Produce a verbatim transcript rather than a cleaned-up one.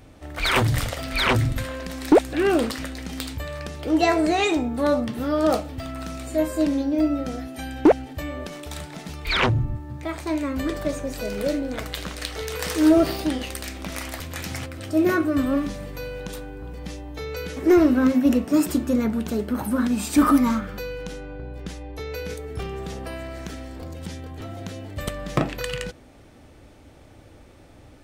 Mmh. Regardez le bobo. Ça c'est mignon. Personne n'en goûte parce que c'est génial. Moi aussi. Tenez un bonbon. Maintenant on va enlever les plastiques de la bouteille pour voir le chocolat.